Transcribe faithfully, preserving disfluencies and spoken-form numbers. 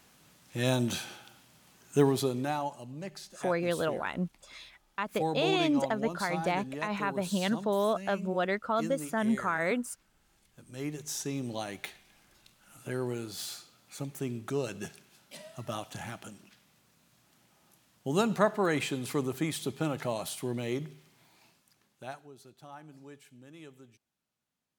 And there was a now a mixed for your little one. At the end of the card deck, I have a handful of what are called the sun cards. It made it seem like there was something good about to happen. Well, then preparations for the Feast of Pentecost were made. That was a time in which many of the